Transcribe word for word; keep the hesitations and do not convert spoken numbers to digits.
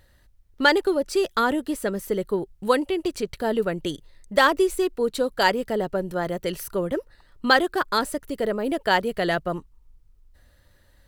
మనకు వచ్చే ఆరోగ్య సమస్యలకు వంటింటి చిట్కాలు వంటి దాదీ సే పూఛో కార్యకలాపం ద్వారా తెలుసుకోవడం మరొక ఆసక్తికరమైన కార్యకలాపం.